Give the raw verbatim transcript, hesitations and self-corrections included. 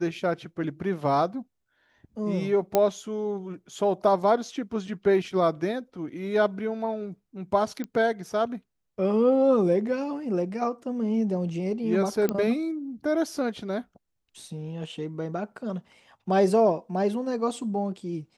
deixar tipo ele privado hum. e eu posso soltar vários tipos de peixe lá dentro e abrir uma, um, um passo que pegue, sabe? Ah, legal, hein? Legal também, dá um dinheirinho Ia ser bacana. bem interessante, né? Sim, achei bem bacana. Mas, ó, mais um negócio bom aqui.